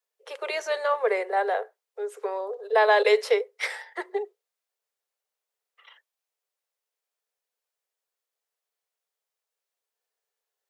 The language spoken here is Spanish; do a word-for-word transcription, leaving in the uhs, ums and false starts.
Qué curioso el nombre, Lala. Es como Lala leche.